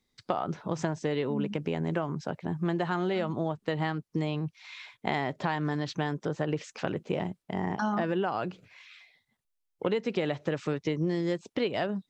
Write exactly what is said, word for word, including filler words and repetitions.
spad. Och sen så är det olika ben i de sakerna. Men det handlar ju om återhämtning, eh, time management och så här livskvalitet eh, ja. överlag. Och det tycker jag är lättare att få ut i ett nyhetsbrev.